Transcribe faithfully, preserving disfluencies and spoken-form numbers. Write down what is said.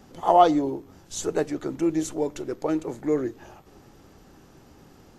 empower you so that you can do this work to the point of glory.